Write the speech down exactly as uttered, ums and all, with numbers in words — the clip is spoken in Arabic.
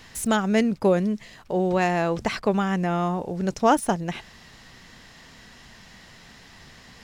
نسمع منكم وتحكوا معنا ونتواصل نحن.